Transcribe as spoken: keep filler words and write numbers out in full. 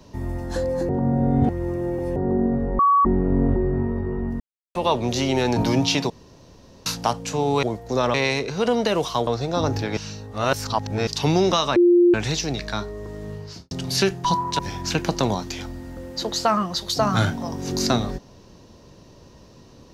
나초가 움직이면 눈치도 나초에 있구나라는 흐름대로 가고 생각은 들게. 아, 네, 전문가가 해주니까 좀 슬펐죠. 네, 슬펐던 것 같아요. 속상, 속상한 네, 거. 속상하고.